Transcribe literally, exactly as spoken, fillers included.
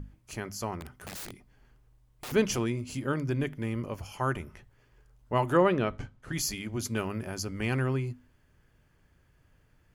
Canson Creasy. Eventually, he earned the nickname of Harding. While growing up, Creasy was known as a mannerly